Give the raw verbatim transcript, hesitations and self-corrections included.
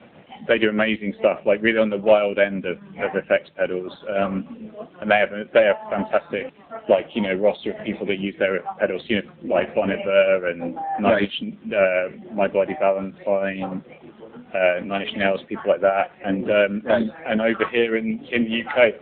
they do amazing stuff, like really on the wild end of, of effects pedals, um, and they have a, they have a fantastic, like, you know, roster of people that use their pedals, you know, like Bon Iver and Nine Inch, uh, My Bloody Valentine, uh, Nine Inch Nails, people like that, and um, and, and over here in in the U K.